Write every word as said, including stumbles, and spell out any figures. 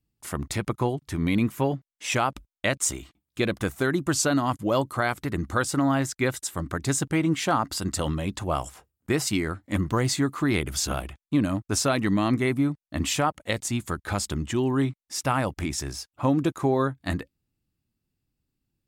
From typical to meaningful, shop Etsy. Get up to thirty percent off well-crafted and personalized gifts from participating shops until May twelfth. This year, embrace your creative side. You know, the side your mom gave you. And shop Etsy for custom jewelry, style pieces, home decor, and